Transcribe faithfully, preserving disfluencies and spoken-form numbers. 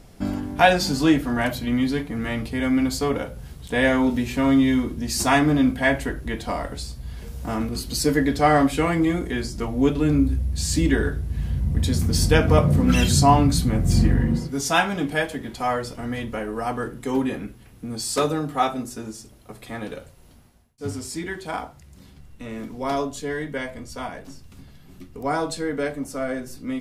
Hi, this is Lee from Rhapsody Music in Mankato, Minnesota. Today I will be showing you the Simon and Patrick guitars. Um, the specific guitar I'm showing you is the Woodland Cedar, which is the step up from their Songsmith series. The Simon and Patrick guitars are made by Robert Godin in the southern provinces of Canada. It has a cedar top and wild cherry back and sides. The wild cherry back and sides make